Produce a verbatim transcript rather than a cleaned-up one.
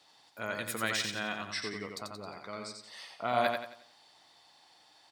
uh, information there. I'm sure you got tons of that, guys. Uh,